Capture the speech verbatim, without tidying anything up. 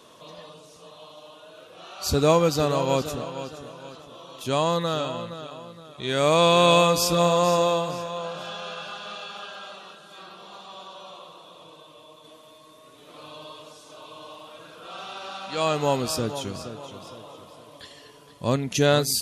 صدا بزن آقاتون. جانم یا سا یا امام سجاد. آن کس